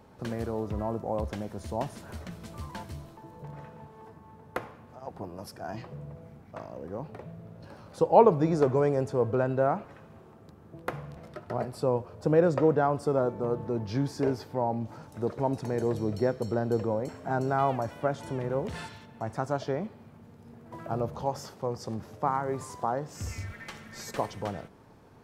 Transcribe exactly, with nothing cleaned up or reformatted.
tomatoes and olive oil to make a sauce. I'll put in this guy. Uh, there we go. So all of these are going into a blender. Right, so tomatoes go down so that the, the juices from the plum tomatoes will get the blender going. And now my fresh tomatoes, my tatache, and of course for some fiery spice, Scotch bonnet.